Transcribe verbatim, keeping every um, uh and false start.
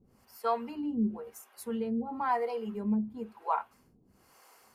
Son bilingües, su lengua madre el idioma kichwa.